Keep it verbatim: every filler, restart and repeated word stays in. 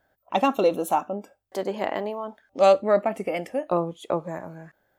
I can't believe this happened. Did he hit anyone? Well, we're about to get into it. Oh, okay, okay.